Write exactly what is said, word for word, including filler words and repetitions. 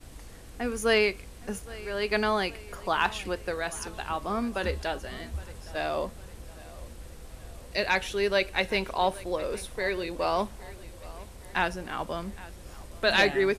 I was like, is it really gonna like clash with the rest of the album? But it doesn't. So it actually, like, I think all flows fairly well as an album. But yeah. I agree with